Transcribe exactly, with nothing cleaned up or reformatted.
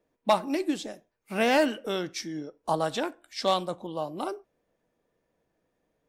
Bak ne güzel. Reel ölçüyü alacak şu anda kullanılan.